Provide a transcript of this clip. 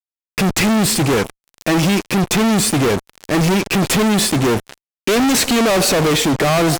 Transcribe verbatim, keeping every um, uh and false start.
continues to give, and he continues to give, and he continues to give. In the schema of salvation, God is